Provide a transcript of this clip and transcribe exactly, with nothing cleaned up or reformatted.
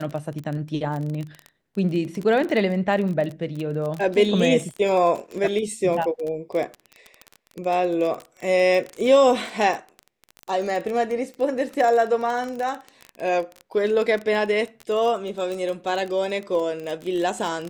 sono passati tanti anni. Quindi sicuramente le elementari un bel periodo. È Tu come ti bellissimo, bellissimo sei comunque. Bello. Eh, io, eh, ahimè, prima di risponderti alla domanda, eh, quello che hai appena detto mi fa venire un paragone con Villa Santa.